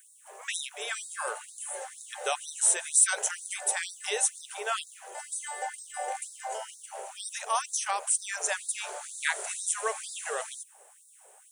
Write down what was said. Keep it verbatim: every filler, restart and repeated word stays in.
may be over. The Dublin city centre retail is picking up. While the odd shop stands empty, acting as a reminder of it.